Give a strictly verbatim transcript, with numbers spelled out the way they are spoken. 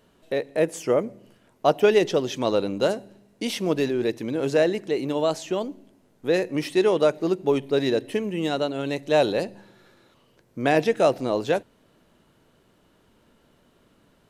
Edström, atölye çalışmalarında iş modeli üretimini özellikle inovasyon ve müşteri odaklılık boyutlarıyla tüm dünyadan örneklerle mercek altına alacak